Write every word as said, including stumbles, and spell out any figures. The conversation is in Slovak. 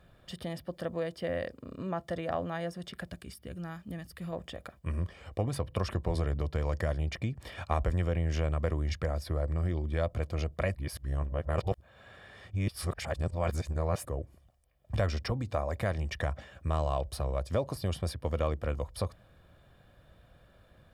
Určite nespotrebujete materiál na jazvečíka taký istý, jak na nemeckého ovčiaka. Uh-huh. Poďme sa trošku pozrieť do tej lekárničky a pevne verím, že naberú inšpiráciu aj mnohí ľudia, pretože pred Takže čo by tá lekárnička mala obsahovať? Veľkostne už sme si povedali pre dvoch psoch.